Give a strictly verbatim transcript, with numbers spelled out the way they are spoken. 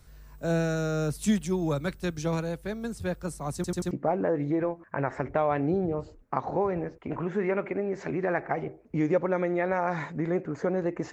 استوديو ومكتب جوهرة اف ام من صفاقس عاصمة. La guerrillero han asaltado a niños, a jóvenes que incluso ya no quieren ni salir a la calle. Y hoy día por la mañana di las instrucciones de que